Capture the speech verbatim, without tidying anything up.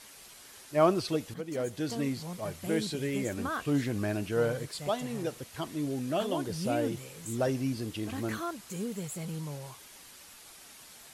Now, in this leaked video, Disney's diversity and inclusion manager explaining that the company will no longer say ladies and gentlemen. I can't do this anymore.